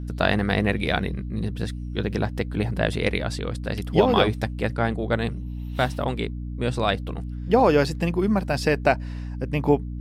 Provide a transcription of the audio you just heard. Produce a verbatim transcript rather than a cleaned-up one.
tai enemmän energiaa, niin, niin se pitäisi jotenkin lähteä kyllä ihan täysin eri asioista. Ja sitten huomaa joo, yhtäkkiä, että kahden kuukauden päästä onkin myös laihtunut. Joo, joo, ja sitten niin kuin ymmärtää se, että, että niin kuin